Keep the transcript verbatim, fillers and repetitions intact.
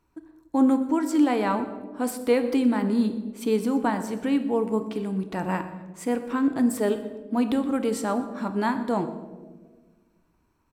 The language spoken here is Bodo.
अनूपपुर जिल्लायाव हसदेव दैमानि सेजौ बाजिब्रै बर्ग किल'मिटारआ सेरफां ओनसोल मध्य प्रदेशआव हाबना दं।